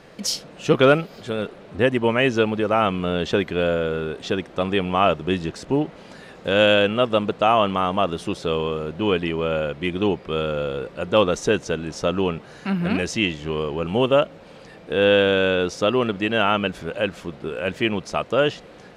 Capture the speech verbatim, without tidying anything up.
شكرا. هادي بومعيز مدير عام شركة شركة تنظيم المعارض بريدج اكسبو، ننظم بالتعاون مع معرض سوسة دولي وبي جروب الدورة السادسة لصالون النسيج والموضة. الصالون بديناه عام ألفين وتسعطاش،